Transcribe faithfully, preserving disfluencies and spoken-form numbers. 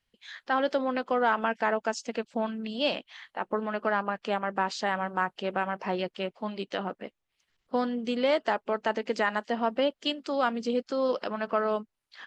তাহলে তো মনে করো আমার কারো কাছ থেকে ফোন নিয়ে তারপর মনে করো আমাকে আমার বাসায় আমার মাকে বা আমার ভাইয়াকে ফোন দিতে হবে। ফোন দিলে তারপর তাদেরকে জানাতে হবে, কিন্তু আমি যেহেতু মনে করো